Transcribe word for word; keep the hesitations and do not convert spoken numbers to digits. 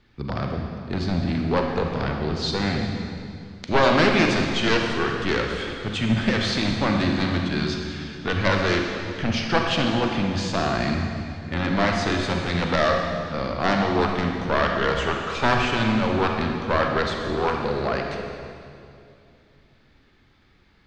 The Bible is indeed what the Bible is saying. Well, maybe it's a GIF or a GIF, but you may have seen one of these images that has a construction-looking sign, and it might say something about uh, I'm a work in progress, or caution, a work in progress, or the like.